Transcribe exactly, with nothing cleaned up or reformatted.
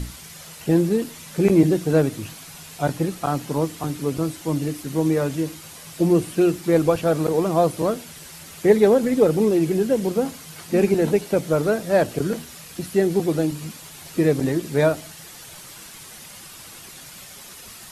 Kendi kliniğinde tedavi etmiştir. Artrit, artroz, ankilozan, spondilit, fibromiyalji, omuz, sırt, bel, baş ağrıları olan hastalar belge var, bilgi var. Bununla ilgili de burada dergilerde, kitaplarda her türlü isteyen Google'dan girebilir veya